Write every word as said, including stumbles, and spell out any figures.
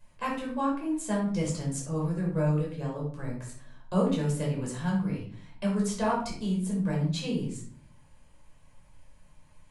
After walking some distance over the road of yellow bricks, Ojo said he was hungry and would stop to eat some bread and cheese.